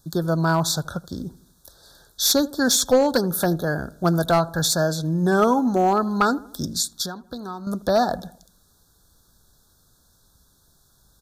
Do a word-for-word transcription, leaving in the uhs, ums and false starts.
Give the mouse a cookie. Shake your scolding finger when the doctor says, no more monkeys jumping on the bed.